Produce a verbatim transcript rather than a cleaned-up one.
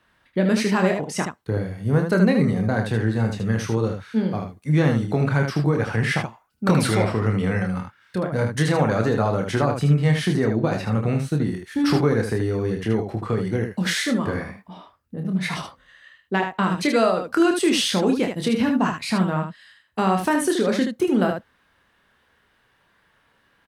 人们视他为偶像。对，因为在那个年代确实像前面说的、嗯呃、愿意公开出柜的很少，更不用说是名人了。对，呃，之前我了解到的，直到今天世界五百强的公司里、嗯、出柜的 C E O 也只有库克一个人。哦，是吗？对，哦，人这么少。来啊，这个歌剧首演的这天晚上呢，呃，范思哲是定了